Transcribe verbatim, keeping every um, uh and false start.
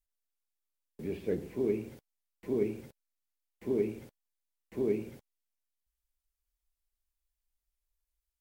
Just think, fui, fui, fui, fui.